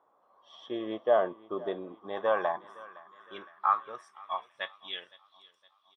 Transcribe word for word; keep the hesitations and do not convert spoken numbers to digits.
She returned to the Netherlands in August of that year.